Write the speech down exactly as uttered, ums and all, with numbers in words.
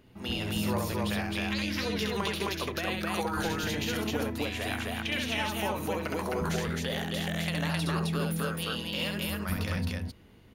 Me and throw things at me. I usually give my kids a bag of quarters and just whip things at them. Just have fun whipping quarters at them. And that's real good for me and, and my kids.